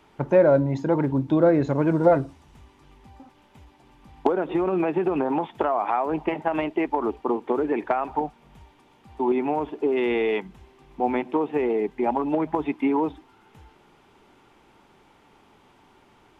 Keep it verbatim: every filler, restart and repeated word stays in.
cartera del Ministerio de Agricultura y Desarrollo Rural? Bueno, han sido unos meses donde hemos trabajado intensamente por los productores del campo. Tuvimos eh, momentos, eh, digamos, muy positivos